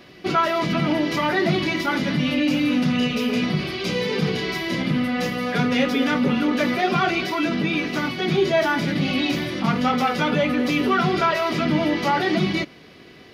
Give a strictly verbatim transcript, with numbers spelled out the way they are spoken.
ਕਾਇਓ ਸਾਨੂੰ ਪੜ ਲੈਗੀ ਸੰਗਦੀ ਕਦੇ ਬਿਨਾ ਕੁੱਲੂ ਡੱਕੇ ਵਾਲੀ ਕੁਲਫੀ ਸੰਤਰੀ ਦੇ ਰੰਗ ਦੀ ਆਸਾ ਪਾਸਾ ਵੇਖਦੀ ਹੁਣ ਆਉਂਦਾ ਉਸ ਨੂੰ ਪੜ ਲੈਗੀ